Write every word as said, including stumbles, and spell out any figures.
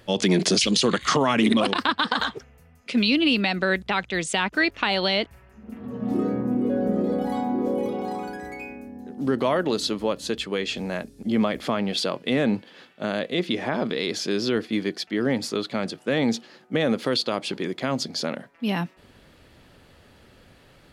vaulting into some sort of karate mode. Community member Doctor Zachary Pilot. Regardless of what situation that you might find yourself in, uh, if you have A C Es or if you've experienced those kinds of things, man, the first stop should be the counseling center. Yeah.